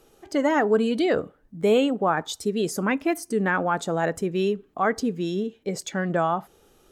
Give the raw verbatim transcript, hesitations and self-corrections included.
After that, what do you do? They watch T V. So my kids do not watch a lot of T V. Our T V is turned off.